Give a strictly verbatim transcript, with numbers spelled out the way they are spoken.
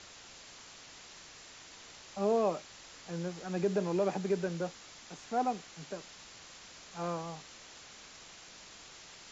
اه الناس، انا جدا والله بحب جدا ده، بس فعلا انت. اه. آه.